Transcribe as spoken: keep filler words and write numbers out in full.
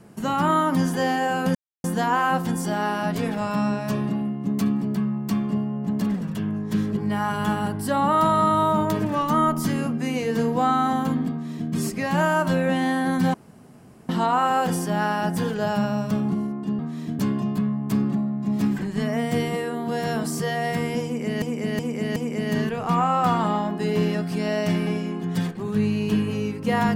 As long as there's life inside your heart, and I don't want to be the one discovering the harder sides of love. They will say it, it'll all be okay, but we've got